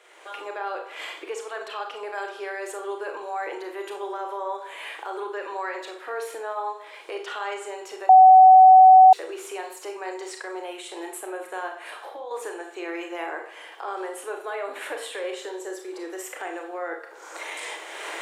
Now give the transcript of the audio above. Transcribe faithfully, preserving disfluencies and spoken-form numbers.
talking about, because what I'm talking about here is a little bit more individual level, a little bit more interpersonal. It ties into the that we see on stigma and discrimination and some of the holes in the theory there, um, and some of my own frustrations as we do this kind of work.